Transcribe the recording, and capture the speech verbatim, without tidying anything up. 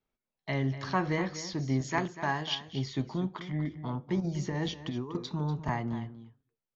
Elle traverse des alpages et se conclut en paysage de haute montagne.